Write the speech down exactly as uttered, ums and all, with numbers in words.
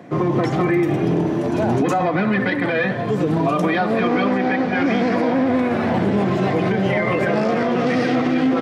Ktorý udáva veľmi pekné, alebo jazdia veľmi pekné rýchlo.